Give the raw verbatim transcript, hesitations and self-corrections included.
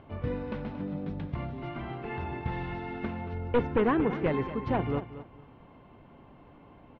Esperamos que al escucharlo